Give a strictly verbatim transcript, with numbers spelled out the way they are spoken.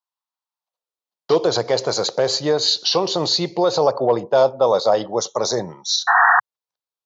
Totes aquestes espècies són sensibles a la qualitat de les aigües presents.